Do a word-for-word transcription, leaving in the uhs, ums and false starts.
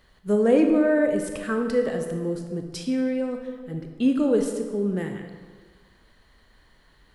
The laborer is counted as the most material and egoistical man.